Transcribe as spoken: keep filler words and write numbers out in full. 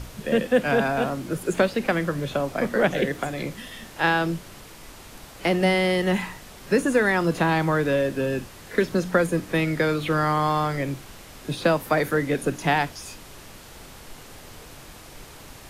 bit, um, especially coming from Michelle Pfeiffer. Right. It's very funny. Um, and then this is around the time where the, the Christmas present thing goes wrong and Michelle Pfeiffer gets attacked